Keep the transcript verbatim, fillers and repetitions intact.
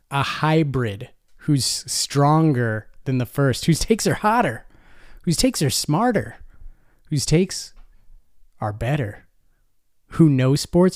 a hybrid who's stronger than the first, whose takes are hotter, whose takes are smarter, whose takes are better, who knows sports